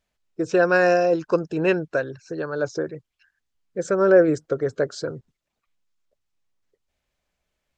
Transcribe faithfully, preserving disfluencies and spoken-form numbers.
que se llama El Continental, se llama la serie. Esa no la he visto, que está acción.